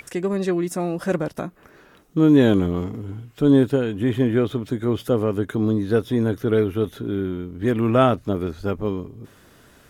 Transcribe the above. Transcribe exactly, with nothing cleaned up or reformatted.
będzie ulicą Herberta. No nie no, to nie te dziesięć osób, tylko ustawa dekomunizacyjna, która już od y, wielu lat, nawet ta po,